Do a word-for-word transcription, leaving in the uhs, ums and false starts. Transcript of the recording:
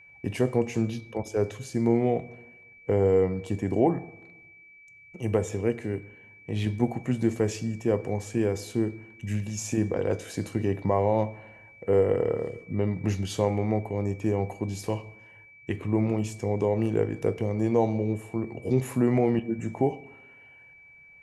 Et tu vois, quand tu me dis de penser à tous ces moments euh, qui étaient drôles, et bah c'est vrai que j'ai beaucoup plus de facilité à penser à ceux du lycée, bah là, tous ces trucs avec Marin, euh, même je me souviens un moment quand on était en cours d'histoire et que Lomon il s'était endormi, il avait tapé un énorme ronfle- ronflement au milieu du cours.